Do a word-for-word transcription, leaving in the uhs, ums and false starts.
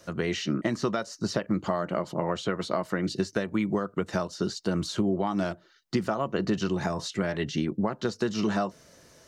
innovation. And so that's the second part of our service offerings, is that we work with health systems who want to develop a digital health strategy. What does digital health